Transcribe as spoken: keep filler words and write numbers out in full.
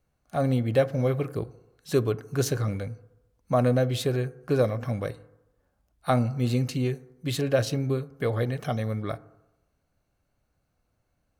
आंनि बिदा-फंबायफोरखौ जोबोद गोसोखांदों मानोना बिसोरो गोजानाव थांबाय। आं मिजिंथियो बिसोर दासिमबो बेवहायनो थानायमोनब्ला।